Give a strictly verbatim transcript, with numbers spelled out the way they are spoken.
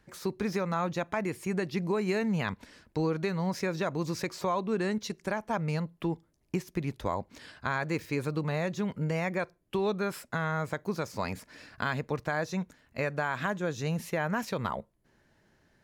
Prisional de Aparecida de Goiânia, por denúncias de abuso sexual durante tratamento espiritual. A defesa do médium nega todas as acusações. A reportagem é da Rádio Agência Nacional.